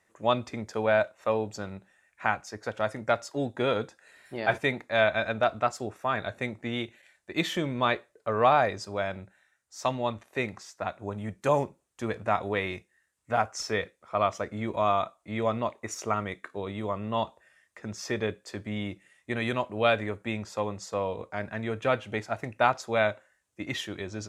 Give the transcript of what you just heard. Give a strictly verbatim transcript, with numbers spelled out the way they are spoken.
wanting to wear thobes and hats, et cetera. I think that's all good. Yeah. I think, uh, and that that's all fine. I think the the issue might arise when someone thinks that when you don't do it that way, that's it. Khalas, like you are you are not Islamic, or you are not considered to be, you know, you're not worthy of being so and so, and and you're judged based. I think that's where the issue is, isn't it?